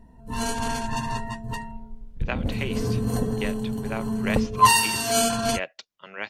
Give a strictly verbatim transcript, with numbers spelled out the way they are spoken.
Without haste, yet without rest and haste, yet unrested.